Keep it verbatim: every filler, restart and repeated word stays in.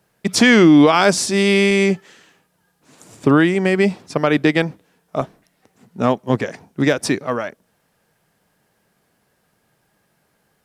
Two. I see three, maybe. Somebody digging? Oh, no. Okay. We got two. All right.